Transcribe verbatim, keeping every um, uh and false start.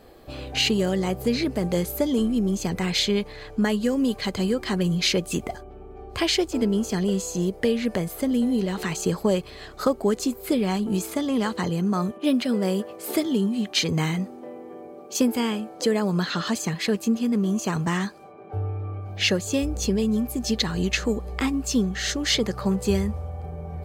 是由来自日本的森林域冥想大师 Mayumi Katayuka 为您设计的。他设计的冥想练习被日本森林域疗法协会和国际自然与森林疗法联盟认证为森林域指南。现在就让我们好好享受今天的冥想吧。首先，请为您自己找一处安静舒适的空间，